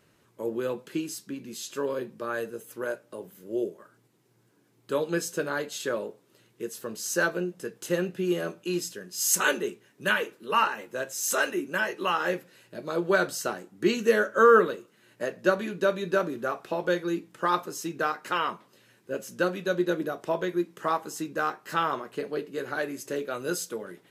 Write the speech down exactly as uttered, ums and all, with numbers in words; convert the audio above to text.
Or will peace be destroyed by the threat of war? Don't miss tonight's show. It's from seven to ten p m Eastern, Sunday Night Live. That's Sunday Night Live at my website. Be there early at w w w dot paul begley prophecy dot com. That's w w w dot paul begley prophecy dot com. I can't wait to get Heidi's take on this story.